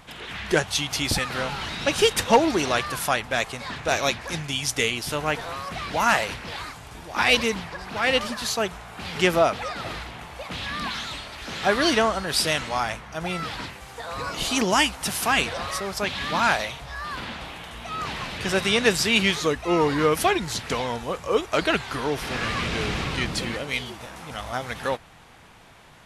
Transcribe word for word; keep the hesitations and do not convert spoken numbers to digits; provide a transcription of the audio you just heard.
got G T syndrome. Like, he totally liked to fight back in, back, like, in these days. So, like, why? Why did, why did he just, like, give up? I really don't understand why. I mean, he liked to fight, so it's like, why? Because at the end of Z, he's like, oh yeah, fighting's dumb. I, I, I got a girlfriend I need to get to. I mean, you know, having a girl.